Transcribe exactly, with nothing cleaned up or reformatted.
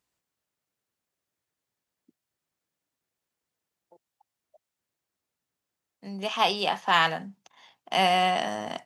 دي حقيقة فعلًا. آآ